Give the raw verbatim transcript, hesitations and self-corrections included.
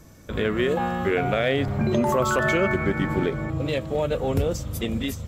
area, very nice infrastructure, beautiful lake. Only have four hundred owners in this